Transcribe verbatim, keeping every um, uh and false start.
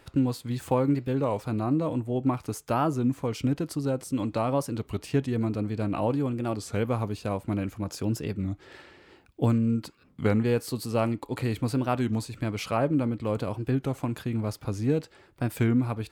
muss, wie folgen die Bilder aufeinander und wo macht es da sinnvoll, Schnitte zu setzen und daraus interpretiert jemand dann wieder ein Audio und genau dasselbe habe ich ja auf meiner Informationsebene. Und wenn wir jetzt sozusagen, okay, ich muss im Radio, muss ich mehr beschreiben, damit Leute auch ein Bild davon kriegen, was passiert. Beim Film habe ich